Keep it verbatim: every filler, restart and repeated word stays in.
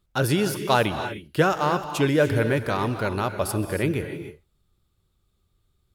عزیز قاری، کیا آپ چڑیا گھر میں کام کرنا پسند کریں گے؟